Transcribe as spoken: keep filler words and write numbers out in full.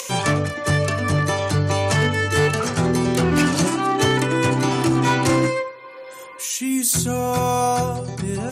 She saw it